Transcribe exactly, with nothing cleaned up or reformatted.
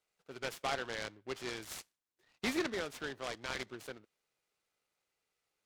for the best Spider-Man, which is, he's going to be on screen for like ninety percent of the